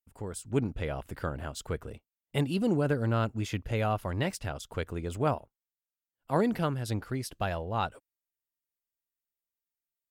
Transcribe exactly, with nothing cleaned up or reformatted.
of course, wouldn't pay off the current house quickly, and even whether or not we should pay off our next house quickly as well. Our income has increased by a lot